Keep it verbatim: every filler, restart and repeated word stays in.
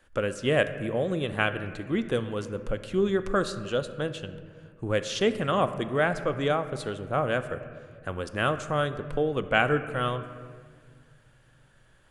But as yet, the only inhabitant to greet them was the peculiar person just mentioned, who had shaken off the grasp of the officers without effort, and was now trying to pull the battered crown